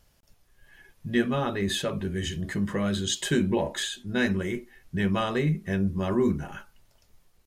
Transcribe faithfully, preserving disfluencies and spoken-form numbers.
Nirmali subdivision comprises two blocks, namely Nirmali and Maruna.